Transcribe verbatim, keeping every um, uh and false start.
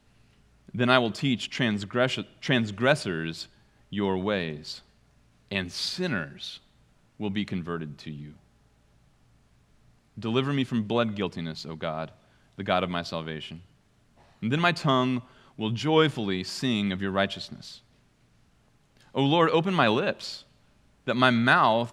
Then I will teach transgress- transgressors your ways, and sinners will be converted to you. Deliver me from blood guiltiness, O God, the God of my salvation. And then my tongue will joyfully sing of your righteousness. O Lord, open my lips, that my mouth